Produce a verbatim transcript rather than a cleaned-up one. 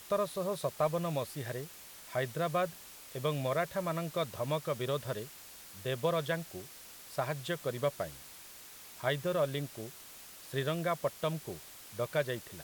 ସତରଶହ ସତାବନ ମସିହାରେ ହାଇଦ୍ରାବାଦ ଏବଂ ମରାଠାମାନଙ୍କ ଧମକ ବିରୋଧରେ ଦେବରଜାଙ୍କୁ ସାହାଯ୍ୟ କରିବା ପାଇଁ ହାଇଦର୍ ଅଲୀଙ୍କୁ ଶ୍ରୀରଙ୍ଗାପଟ୍ଟମ୍‌କୁ ଡକାଯାଇଥିଲା ।